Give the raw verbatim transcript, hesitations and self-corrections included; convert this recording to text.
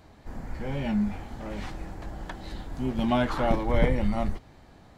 Okay, and I move the mics out of the way and not